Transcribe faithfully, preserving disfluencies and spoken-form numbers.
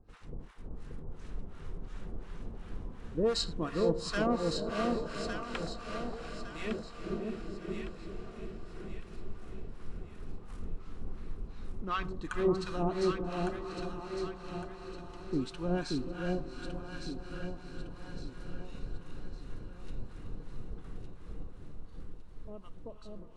This is my north, south, south, south, yes, yes, ninety degrees to that, ninety degrees to that, east, west, east, west, east, west, east, west. I'm approximately